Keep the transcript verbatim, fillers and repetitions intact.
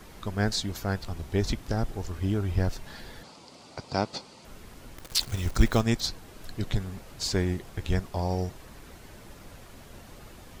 commands you find on the basic tab. Over here you have a tab. When you click on it, you can say again all